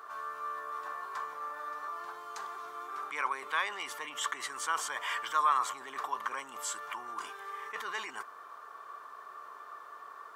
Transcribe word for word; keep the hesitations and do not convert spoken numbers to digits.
Первая тайна, историческая сенсация, ждала нас недалеко от границы Тулы. Это долина